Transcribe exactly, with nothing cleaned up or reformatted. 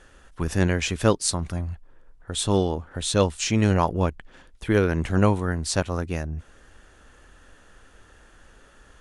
Within her she felt something. Her soul, herself, she knew not what, thrill and turn over and settle again.